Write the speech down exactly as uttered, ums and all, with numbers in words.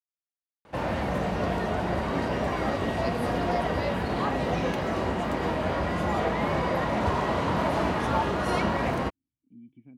이 기사